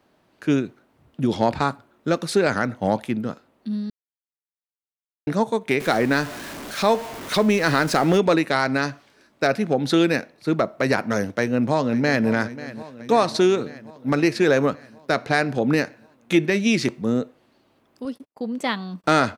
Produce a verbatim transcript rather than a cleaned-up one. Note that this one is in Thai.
คืออยู่หอพักแล้วก็ซื้ออาหารหอกินด้วยเขาก็เก๋ไก๋นะเขาเขามีอาหารสามมื้อบริการนะแต่ที่ผมซื้อเนี่ยซื้อแบบประหยัดหน่อยไปเงินพ่อเงินแม่เนี่ยนะก็ซื้อมันเรียกชื่ออะไรมั้งแต่แพลนผมเนี่ยกินได้ยี่สิบมื้ออุ้ยคุ้มจังอ่า